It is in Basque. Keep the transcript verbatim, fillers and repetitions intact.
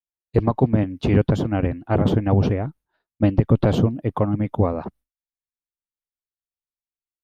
Emakumeen txirotasunaren arrazoi nagusia mendekotasun ekonomikoa da.